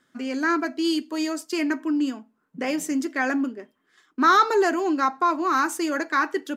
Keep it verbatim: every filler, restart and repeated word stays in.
அது எல்லாம் பத்தி இப்போ யோசிச்சு என்ன புண்ணியம்? தயவு செஞ்சு கிளம்புங்க. மாமல்லரும் உங்க அப்பாவும் ஆசையோட காத்துட்டு